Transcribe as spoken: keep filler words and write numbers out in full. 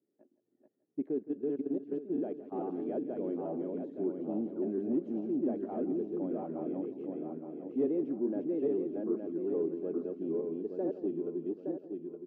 Because there's an interesting dichotomy that's going on in these fourteens, and there's an interesting dichotomy that's going on in the eighteen. Yet Andrew Brunette said his first year coach led his team essentially to the